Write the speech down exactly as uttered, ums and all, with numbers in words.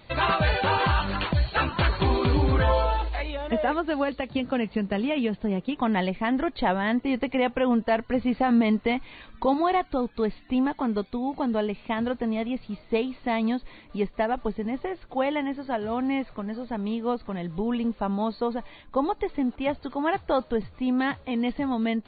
Estamos de vuelta aquí en Conexión Thalía y yo estoy aquí con Alejandro Chavante. Yo te quería preguntar precisamente cómo era tu autoestima cuando tú, cuando Alejandro tenía dieciséis años y estaba pues en esa escuela, en esos salones, con esos amigos, con el bullying famoso. O sea, ¿cómo te sentías tú? ¿Cómo era tu autoestima en ese momento